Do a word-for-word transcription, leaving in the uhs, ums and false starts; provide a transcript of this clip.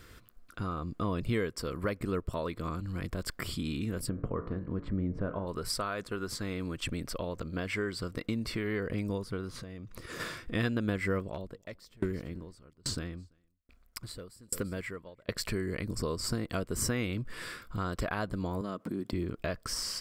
Um, oh, and here it's a regular polygon, right? That's key, that's important, which means that all the sides are the same, which means all the measures of the interior angles are the same, and the measure of all the exterior angles are the same. So since the measure of all the exterior angles are the same, are the same uh, to add them all up, we would do x